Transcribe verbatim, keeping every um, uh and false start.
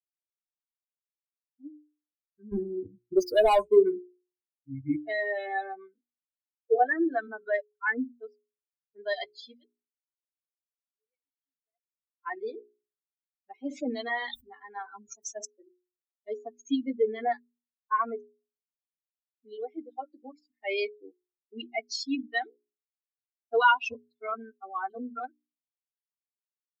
ده سؤال عظيم. اولا لما عندي تصل and I achieve it عليه بحس ان انا لا انا I'm successful. I succeeded ان انا اعمل ان الواحد يحط goals في حياته we achieve them سواء على short run او على long run